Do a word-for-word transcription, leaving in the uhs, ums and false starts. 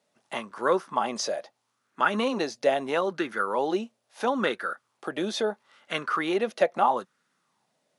and growth mindset. My name is Daniele Di Veroli, filmmaker, producer, and creative technologist.